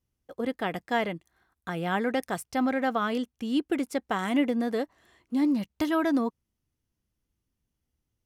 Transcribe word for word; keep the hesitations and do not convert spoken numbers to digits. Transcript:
ഒരു കടക്കാരൻ അയാളുടെ കസ്റ്റമറുടെ വായിൽ തീപിടിച്ച പാൻ ഇടുന്നത് ഞാൻ ഞെട്ടലോടെ നോക്കി.